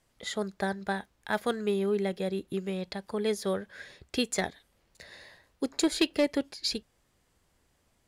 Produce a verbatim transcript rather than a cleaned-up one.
সন্তান বা আপন মেয়ে ওই লাগে আর এই মেয়েটা কলেজর টিচার উচ্চশিক্ষায় তো